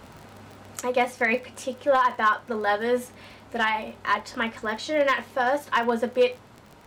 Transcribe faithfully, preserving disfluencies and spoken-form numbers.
I guess, very particular about the leathers that I add to my collection, and at first I was a bit